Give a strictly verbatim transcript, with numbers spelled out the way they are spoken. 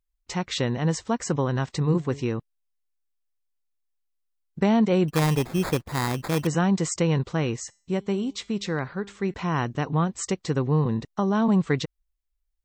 protection and is flexible enough to move with you. Band-Aid brand adhesive pads are designed to stay in place, yet they each feature a hurt-free pad that won't stick to the wound, allowing for